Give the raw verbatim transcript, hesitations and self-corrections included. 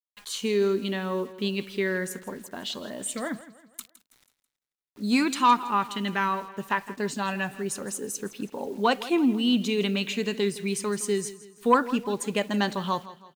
to, you know, being a peer support specialist. Sure. You talk often about the fact that there's not enough resources for people. What can we do to make sure that there's resources for people to get the mental health